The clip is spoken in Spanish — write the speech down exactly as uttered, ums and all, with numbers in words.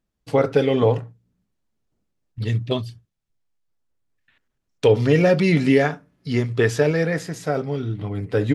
fuerte el olor, y entonces tomé la Biblia y empecé a leer ese Salmo, el noventa y uno,